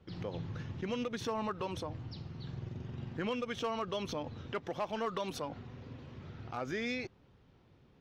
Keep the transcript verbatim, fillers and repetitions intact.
হিমন্ত বিশ্ব শৰ্মাৰ দম চাওঁ হিমন্ত বিশ্ব শৰ্মাৰ দম চাওঁ তেওঁ প্ৰশাসনৰ দম চাওঁ আজি